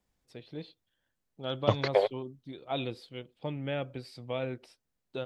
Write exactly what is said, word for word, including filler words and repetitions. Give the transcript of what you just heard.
tatsächlich. In Albanien Okay. hast du die, alles, von Meer bis Wald,